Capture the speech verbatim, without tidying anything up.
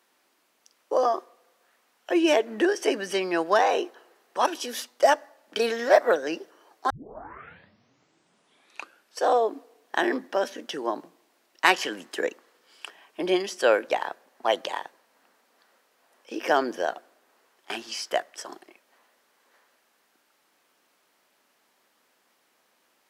Well, all you had to do is say it was in your way. Why would you step deliberately on? So I didn't bust with two of them. Actually three. And then the third guy, white guy, he comes up and he steps on it.